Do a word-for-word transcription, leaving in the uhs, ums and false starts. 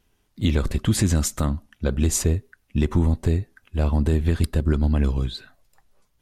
Il heurtait tous ses instincts, la blessait, l'épouvantait, la rendait véritablement malheureuse.